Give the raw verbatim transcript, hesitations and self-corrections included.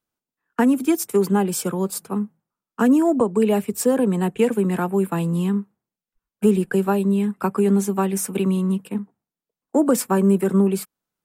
Они в детстве узнали сиротство. Они оба были офицерами на Первой мировой войне, Великой войне, как ее называли современники. Оба с войны вернулись